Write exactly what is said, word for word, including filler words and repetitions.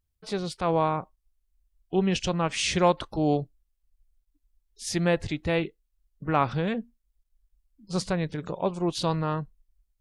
została umieszczona w środku symetrii tej blachy. Zostanie tylko odwrócona